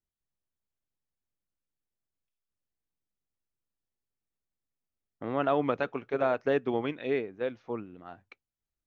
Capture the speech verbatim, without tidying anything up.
عموما اول ما تاكل كده هتلاقي الدوبامين ايه زي الفل معاك.